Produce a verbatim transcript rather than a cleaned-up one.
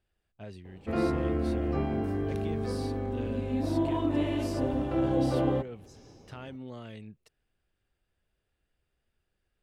as you were just saying. So that gives the skeptics uh, a sort of timeline